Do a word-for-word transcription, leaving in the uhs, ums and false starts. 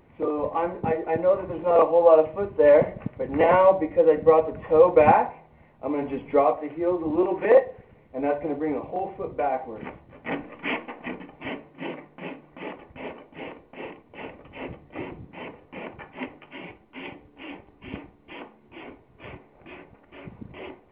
So I'm, I, I know that there's not a whole lot of foot there, but now because I brought the toe back, I'm going to just drop the heels a little bit, and that's going to bring the whole foot backwards.